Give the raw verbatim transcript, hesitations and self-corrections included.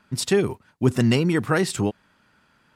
too, with the Name Your Price tool.